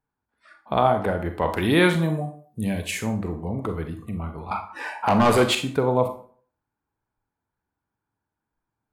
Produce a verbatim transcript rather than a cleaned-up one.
А Габи по-прежнему ни о чем другом говорить не могла. Она зачитывала